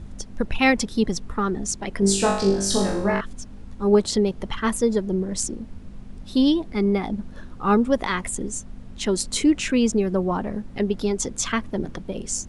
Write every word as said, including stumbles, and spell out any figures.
prepared to keep his promise by constructing a sort of raft on which to make the passage of the Mercy. He and Neb, armed with axes, chose two trees near the water and began to attack them at the base.